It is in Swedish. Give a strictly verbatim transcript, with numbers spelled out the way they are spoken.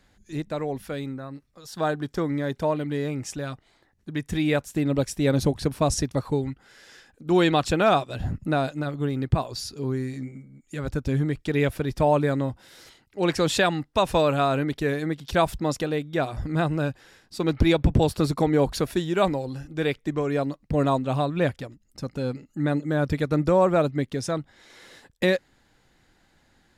Hittar roll för in den. Sverige blir tunga, Italien blir ängsliga. Det blir tre ett, Stina Blackstenius också på fast situation. Då är matchen över när, när vi går in i paus. Och i, jag vet inte hur mycket det är för Italien och, och liksom kämpa för här, hur mycket, hur mycket kraft man ska lägga. Men eh, som ett brev på posten så kom ju också fyra noll direkt i början på den andra halvleken. Så att, eh, men, men jag tycker att den dör väldigt mycket. Sen, eh,